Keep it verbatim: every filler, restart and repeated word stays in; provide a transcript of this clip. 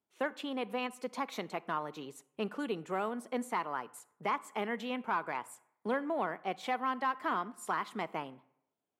thirteen advanced detection technologies, including drones and satellites. That's energy in progress. Learn more at chevron dot com slash methane.